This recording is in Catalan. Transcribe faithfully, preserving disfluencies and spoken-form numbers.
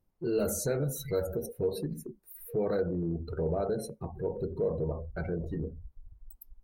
Les seves restes fòssils foren trobades a prop de Còrdova, Argentina.